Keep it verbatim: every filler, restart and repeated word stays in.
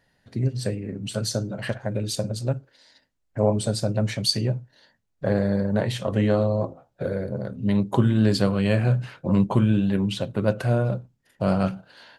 كتير زي مسلسل آخر حاجة لسه نازلة، هو مسلسل لام شمسية. آه ناقش قضية آه من كل زواياها ومن كل مسبباتها.